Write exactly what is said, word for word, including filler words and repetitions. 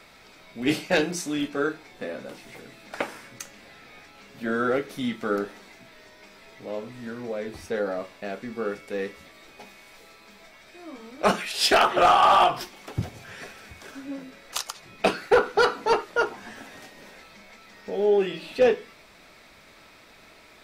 Weekend sleeper. Yeah, that's for sure. You're a keeper. Love your wife, Sarah. Happy birthday. Oh, oh shut up! Holy shit!